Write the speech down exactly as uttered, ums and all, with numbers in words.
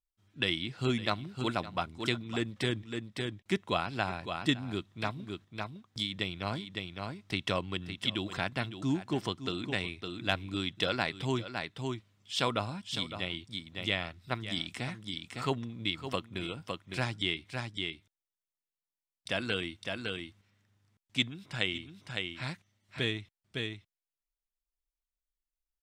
đẩy hơi nóng của lòng bàn chân lên trên lên trên kết quả là trên ngực nóng ngực nóng. Vị này nói này nói thầy trò mình chỉ đủ khả năng cứu cô Phật tử này làm người trở lại thôi lại thôi. Sau đó vị này và năm vị khác không niệm Phật nữa, Phật ra về ra về. Trả lời trả lời kính thầy thầy hát pê pê.